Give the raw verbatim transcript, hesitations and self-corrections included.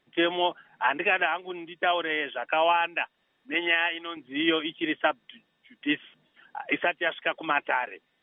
mutemo handikada hangu nditaure zvakawanda nenyaya inonzi iyo ichiri subjudice isati yasvika kumatare.